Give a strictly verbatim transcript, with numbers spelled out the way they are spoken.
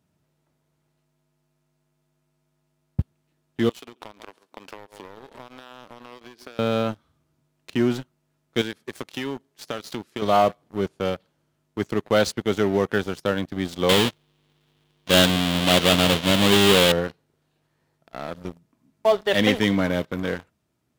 Do you also do control, control flow on uh, on all these uh, queues? Because if, if a queue starts to fill up with uh, with requests because your workers are starting to be slow, then you might run out of memory, or uh, the, well, anything might happen there.